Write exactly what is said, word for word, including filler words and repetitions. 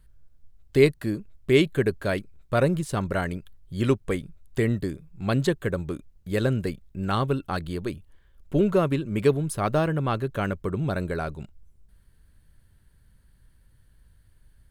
தேக்கு, பேய்க்கடுக்காய், பறங்கி சாம்ராணி, இலுப்பை, தெண்டு, மஞ்சக்கடம்பு, எலந்தை, நாவல் ஆகியவை பூங்காவில் மிகவும் சாதாரணமாகக் காணப்படும் மரங்களாகும்.